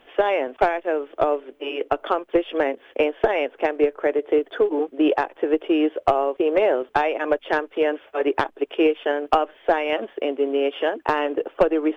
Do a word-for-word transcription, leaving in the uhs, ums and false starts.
Science, part of, of the accomplishments in science can be accredited to the activities of females. I am a champion for the application of science in the nation and for the